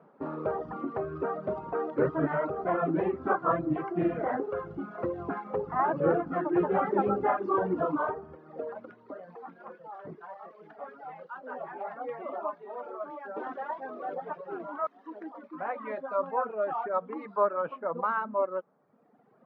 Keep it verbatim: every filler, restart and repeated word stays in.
Götürersen neyse hangisi el, her gözü güzelinden gondomaz. Megjött a boros, a bíboros, a mámoros.